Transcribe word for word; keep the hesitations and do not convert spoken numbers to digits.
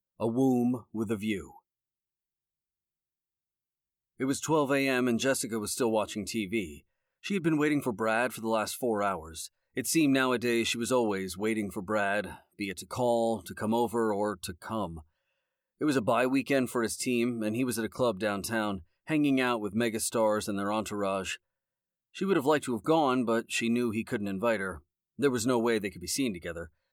A womb with a view. It was twelve a.m. and Jessica was still watching T V. She had been waiting for Brad for the last four hours. It seemed nowadays she was always waiting for Brad, be it to call, to come over, or to come. It was a bye weekend for his team, and he was at a club downtown, hanging out with megastars and their entourage. She would have liked to have gone, but she knew he couldn't invite her. There was no way they could be seen together.